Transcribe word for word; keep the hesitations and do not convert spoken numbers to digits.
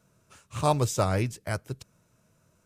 homicides at the time.